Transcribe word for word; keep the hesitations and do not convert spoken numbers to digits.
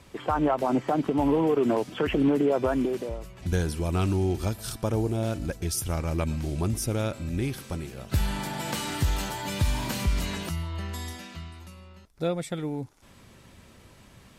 پاکستان یا افغانستان کې موږ وګورو نو سوشل میډیا باندې د ځوانانو غږ خبرونه له اسرار عالم مومن سره نیغ پنیغه د مشلو